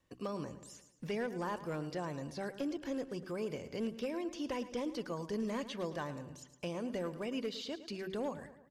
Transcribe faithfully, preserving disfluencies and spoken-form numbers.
Moments. Their lab-grown diamonds are independently graded and guaranteed identical to natural diamonds, and they're ready to ship to your door.